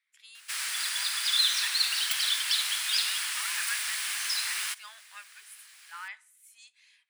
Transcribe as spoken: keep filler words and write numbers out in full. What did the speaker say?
un peu similaire si